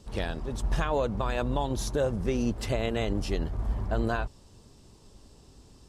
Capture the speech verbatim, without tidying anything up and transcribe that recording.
Can. It's powered by a Monster V ten engine, and that